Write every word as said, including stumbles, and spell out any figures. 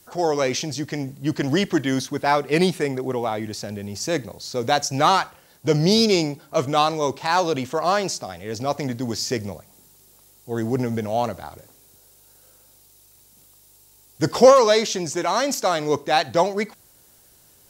correlations you can, you can reproduce without anything that would allow you to send any signals. So that's not the meaning of non-locality for Einstein. It has nothing to do with signaling, or he wouldn't have been on about it. The correlations that Einstein looked at don't require